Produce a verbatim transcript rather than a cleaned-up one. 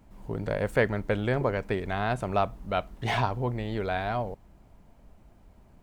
คุณแต่เอฟเฟกต์มันเป็นเรื่องปกตินะสำหรับแบบยาพวกนี้อยู่แล้ว